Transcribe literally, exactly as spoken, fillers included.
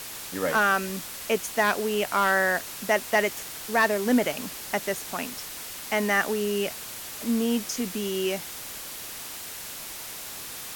You're right. Um, it's that we are, that, that it's rather limiting at this point, and that we need to be